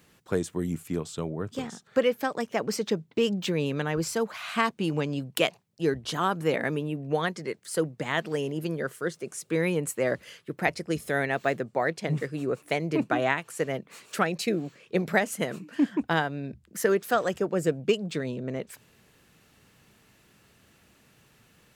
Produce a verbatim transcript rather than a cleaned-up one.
place where you feel so worthless. Yeah, but it felt like that was such a big dream, and I was so happy when you get your job there. I mean, you wanted it so badly, and even your first experience there, you're practically thrown out by the bartender who you offended by accident, trying to impress him. Um, so it felt like it was a big dream, and it